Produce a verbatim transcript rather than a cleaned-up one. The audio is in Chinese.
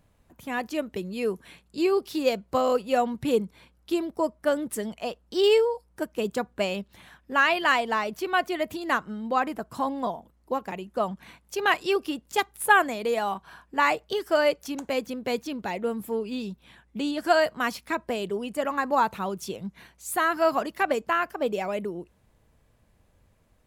听众朋友，有气的保养品，筋骨更长会油，佮继续白。来来来，即马即个天若毋热，你着控哦。我甲你讲，即马有气遮赞的了哦。来一号的真白真白净白润肤液，二号嘛是较白如意，这拢爱抹头前。三号互你较袂焦、较袂撩的如意。